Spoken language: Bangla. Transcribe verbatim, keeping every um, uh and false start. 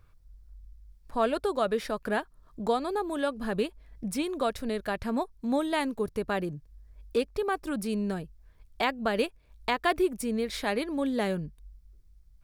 ফলত গবেষকরা গণনামূলকভাবে জিন গঠনের কাঠামো মূল্যায়ন করতে পারেন, একটি মাত্র জিন নয়, একবারে একাধিক জিনের সারির মূল্যায়ন।